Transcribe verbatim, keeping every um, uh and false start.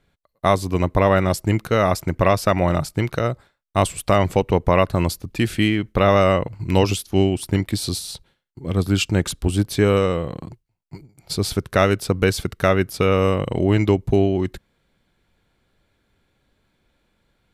аз за да направя една снимка, аз не правя само една снимка, аз оставям фотоапарата на статив и правя множество снимки с различна експозиция, с светкавица, без светкавица, window pull и така.